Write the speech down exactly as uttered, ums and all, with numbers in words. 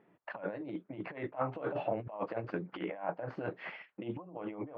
可能你你可以当做一个红包这样子给啊，但是你问我有没有